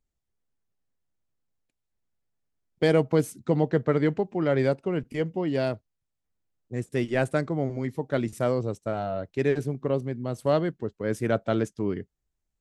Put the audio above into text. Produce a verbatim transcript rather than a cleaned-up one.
Pero pues como que perdió popularidad con el tiempo y ya, este, ya están como muy focalizados hasta, ¿quieres un CrossFit más suave? Pues puedes ir a tal estudio.